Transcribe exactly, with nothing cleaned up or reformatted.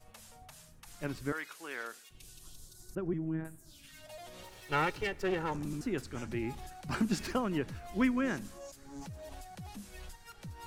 And it's very clear that we win. Now, I can't tell you how messy it's going to be, but I'm just telling you, we win.